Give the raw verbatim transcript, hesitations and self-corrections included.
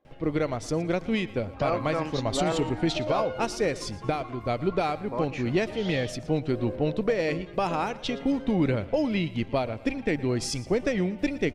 Programação gratuita. Para mais informações sobre o festival, acesse w w w ponto i f m s ponto e d u ponto b r barra arte e cultura ou ligue para trinta e dois, cinquenta e um, trinta e quatro.